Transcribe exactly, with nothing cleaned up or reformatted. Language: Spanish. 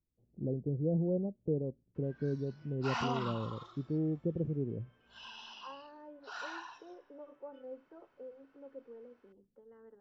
La intensidad es buena, pero creo que yo me iría por el duradero. ¿Y tú qué preferirías? Ay, es que lo correcto es lo que tú elegiste, la verdad.